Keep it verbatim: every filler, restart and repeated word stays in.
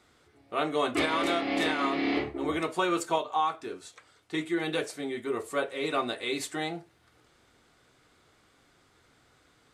But I'm going down, up, down, and we're going to play what's called octaves. Take your index finger, go to fret eight on the A string,